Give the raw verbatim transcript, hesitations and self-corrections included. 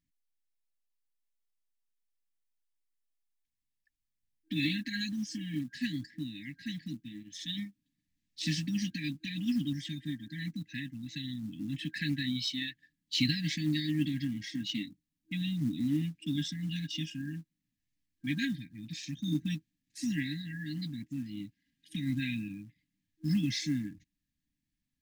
对，因为大家都是看客，而看客本身其实都是大大多数都是消费者，当然不排除像我们去看待一些其他的商家遇到这种事情，因为我们作为商家，其实没办法，有的时候会自然而然的把自己放在了弱势